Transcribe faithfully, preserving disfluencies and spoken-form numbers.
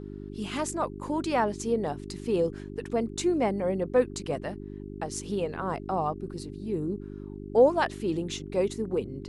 He has not cordiality enough to feel that when two men are in a boat together, as he and I are because of you, all that feeling should go to the wind,